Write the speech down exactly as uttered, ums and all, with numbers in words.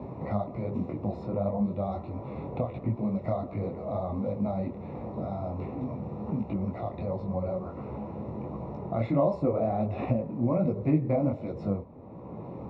the cockpit, and people sit out on the dock and talk to people in the cockpit um, at night, um, doing cocktails and whatever. I should also add that one of the big benefits of